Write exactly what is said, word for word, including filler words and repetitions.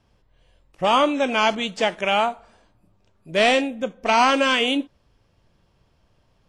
From the Nabhi chakra, then the prana in